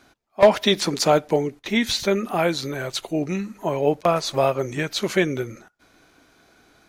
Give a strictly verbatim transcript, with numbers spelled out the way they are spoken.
Auch die zum Zeitpunkt tiefsten Eisenerzgruben Europas waren hier zu finden.